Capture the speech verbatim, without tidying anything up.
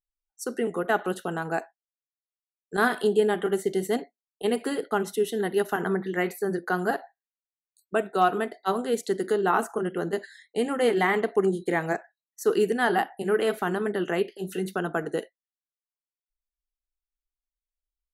Supreme கோர்ட்டை approach பண்ணாங்க. நான் இந்திய நாட்டோட சிட்டிசன், எனக்கு கான்ஸ்டியூஷன் நிறைய ஃபண்டமெண்டல் ரைட்ஸ் தந்திருக்காங்க. பட் கவர்மெண்ட் அவங்க இஷ்டத்துக்கு லாஸ் கொண்டுட்டு வந்து என்னுடைய லேண்டை பிடுங்கிக்கிறாங்க. ஸோ இதனால என்னுடைய ஃபண்டமெண்டல் ரைட் இன்ஃப்ரிஞ்ச் பண்ணப்படுது.